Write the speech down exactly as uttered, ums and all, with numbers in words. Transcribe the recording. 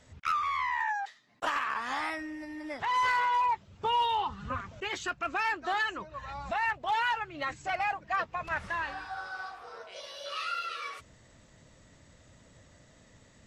Ah, porra! Deixa pra... Vai andando! Vai embora, menina! Acelera o carro pra matar aí!